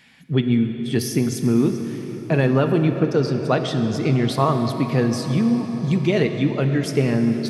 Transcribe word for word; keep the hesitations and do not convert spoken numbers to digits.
when you just sing smooth. And I love when you put those inflections in your songs because you you get it. You understand